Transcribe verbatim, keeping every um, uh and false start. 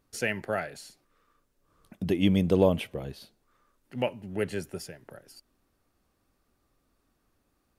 the same price. Do you mean the launch price? Well, which is the same price.